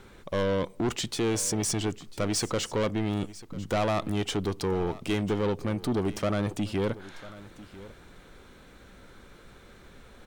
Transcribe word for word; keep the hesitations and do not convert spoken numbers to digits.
Určite si myslím, že tá vysoká škola by mi dala niečo do toho game developmentu, do vytvárania tých hier.